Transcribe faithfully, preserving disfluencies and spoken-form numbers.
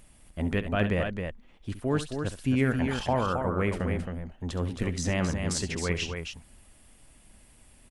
And bit by bit, he forced the fear and horror away from him until he could examine his situation.